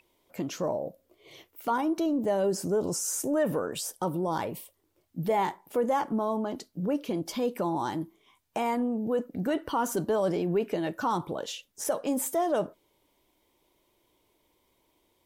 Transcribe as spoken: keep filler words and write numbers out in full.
control. Finding those little slivers of life that for that moment we can take on and with good possibility we can accomplish. So instead of